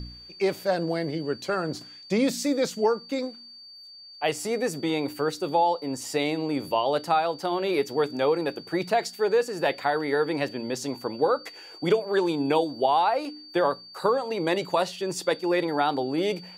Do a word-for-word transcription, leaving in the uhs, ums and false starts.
if and when he returns. Do you see this working? I see this being, first of all, insanely volatile, Tony. It's worth noting that the pretext for this is that Kyrie Irving has been missing from work. We don't really know why. There are currently many questions speculating around the league